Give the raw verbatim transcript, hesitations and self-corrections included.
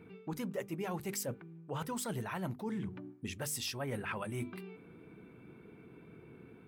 وتبدأ تبيع وتكسب، وهتوصل للعالم كله مش بس الشوية اللي حواليك.